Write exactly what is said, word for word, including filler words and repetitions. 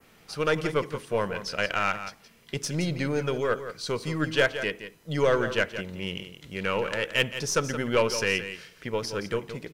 So when I give a performance, I act, it's me doing the work. So if you reject it, you are rejecting me, you know? And, and to some degree, we always say, people always say, don't take it